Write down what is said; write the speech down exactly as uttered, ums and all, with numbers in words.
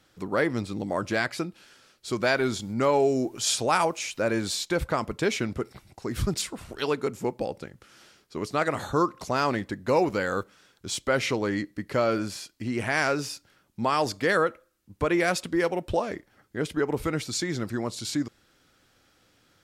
the Ravens and Lamar Jackson. So that is no slouch. That is stiff competition, but Cleveland's a really good football team. So it's not going to hurt Clowney to go there, especially because he has Myles Garrett, but he has to be able to play. He has to be able to finish the season if he wants to see the